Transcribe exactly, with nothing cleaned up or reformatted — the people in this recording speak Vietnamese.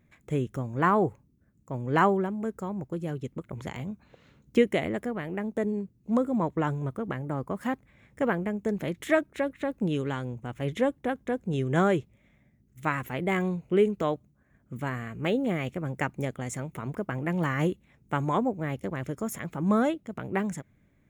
thì còn lâu, còn lâu lắm mới có một cái giao dịch bất động sản. Chưa kể là các bạn đăng tin mới có một lần mà các bạn đòi có khách. Các bạn đăng tin phải rất rất rất nhiều lần và phải rất rất rất nhiều nơi. Và phải đăng liên tục. Và mấy ngày các bạn cập nhật lại sản phẩm các bạn đăng lại. Và mỗi một ngày các bạn phải có sản phẩm mới các bạn đăng.